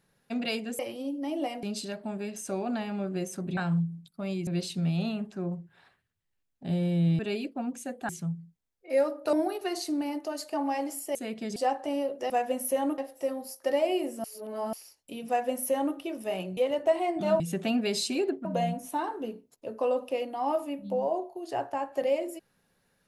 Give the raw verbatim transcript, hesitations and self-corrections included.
Lembrei da E nem a lembro. gente já conversou, né, uma vez sobre ah, com isso, investimento. É, por aí, como que você tá? Isso. Eu tô um investimento, acho que é um L C. Sei que a gente Já tem, vai vencer ano, deve ter uns três anos e vai vencer ano que vem. E ele até rendeu você tem investido? bem, sabe? Eu coloquei nove e pouco, já tá treze.